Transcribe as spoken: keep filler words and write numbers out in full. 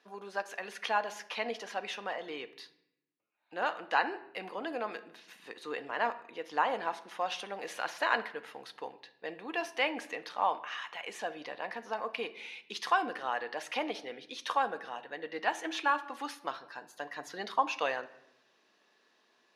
wo du sagst, alles klar, das kenne ich, das habe ich schon mal erlebt. Ne? Und dann, im Grunde genommen, so in meiner jetzt laienhaften Vorstellung, ist das der Anknüpfungspunkt. Wenn du das denkst im Traum, ah, da ist er wieder, dann kannst du sagen, okay, ich träume gerade, das kenne ich nämlich, ich träume gerade. Wenn du dir das im Schlaf bewusst machen kannst, dann kannst du den Traum steuern.